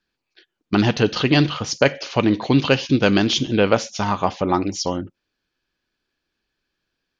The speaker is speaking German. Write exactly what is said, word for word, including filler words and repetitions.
Man hätte dringend Respekt vor den Grundrechten der Menschen in der Westsahara verlangen sollen.